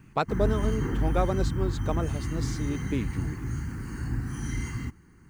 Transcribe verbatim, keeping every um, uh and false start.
پتہٕ بنٲوٕن تھونگاونَس منٛز کمل ہسنَس سۭتۍ بیٚیہِ جوٗرۍ۔